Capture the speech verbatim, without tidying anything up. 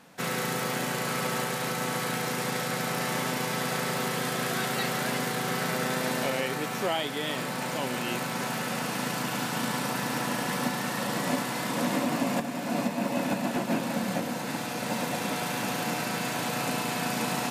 Alright, let's try again. That's all we need.